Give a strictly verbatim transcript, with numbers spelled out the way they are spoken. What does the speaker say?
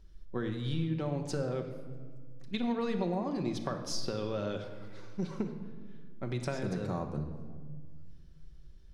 where you don't uh, you don't really belong in these parts. So uh, might be time to.